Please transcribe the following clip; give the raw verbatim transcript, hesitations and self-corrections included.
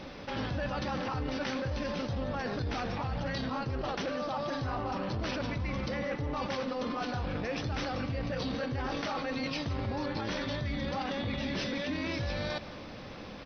Selber ganz hart, wenn du mit Christus du weißt, das war ein Haken, das will ich auf den Lava. Kuşa bitti, ey, bu lava normala. Eşler rüyete uzun, ne hasta men hiç. Bu